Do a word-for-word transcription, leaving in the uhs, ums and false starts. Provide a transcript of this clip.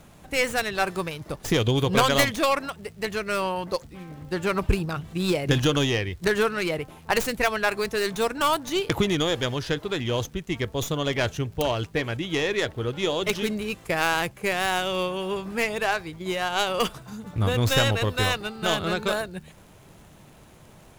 tesa nell'argomento. Sì, ho dovuto prendere non del giorno de, del giorno do, del giorno prima di ieri. Del giorno ieri. Del giorno ieri. Adesso entriamo nell'argomento del giorno oggi. E quindi noi abbiamo scelto degli ospiti che possono legarci un po' al tema di ieri, a quello di oggi. E quindi cacao meravigliao. No, non siamo proprio. No, una co-